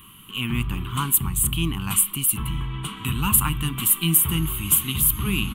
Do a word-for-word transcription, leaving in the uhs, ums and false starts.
area to enhance my skin elasticity. The last item is Instant Facelift Spray.